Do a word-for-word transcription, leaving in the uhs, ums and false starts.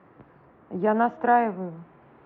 я настраиваю